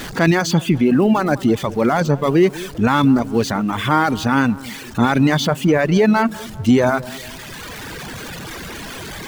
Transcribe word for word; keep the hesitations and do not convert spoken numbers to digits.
ka ny asa fivelomana dia efa voalaza fa hoe lamina voazanahary zany, ary ny asa fihariana dia